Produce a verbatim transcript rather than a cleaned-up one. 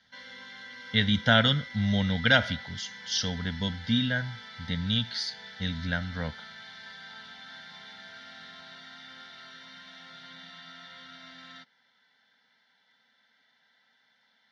Editaron monográficos sobre Bob Dylan, The Knicks, el glam rock.